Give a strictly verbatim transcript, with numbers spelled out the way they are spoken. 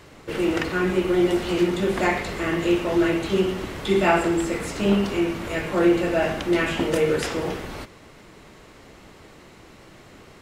Between the time the agreement came into effect and April nineteenth, two thousand sixteen, in, according to the National Labor School.